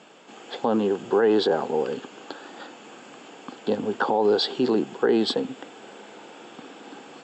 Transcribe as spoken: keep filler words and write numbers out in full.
plenty of braze alloy. Again, we call this Healy brazing.